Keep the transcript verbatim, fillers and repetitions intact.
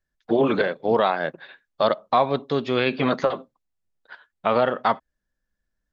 भूल गए हो रहा है। और अब तो जो है कि मतलब अगर आप